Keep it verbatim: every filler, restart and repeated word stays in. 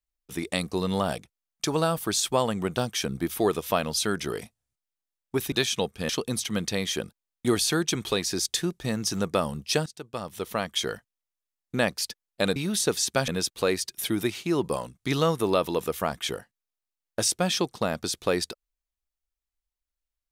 of the ankle and leg to allow for swelling reduction before the final surgery. With the additional pin instrumentation, your surgeon places two pins in the bone just above the fracture. Next, an use of special is placed through the heel bone below the level of the fracture. A special clamp is placed